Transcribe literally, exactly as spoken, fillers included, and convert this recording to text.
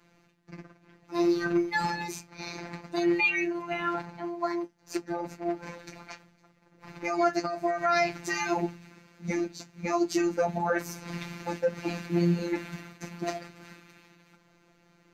Then you notice the merry-go-round and want to go for a ride. You want to go for a ride too. You, you'll choose the horse with the pink mane.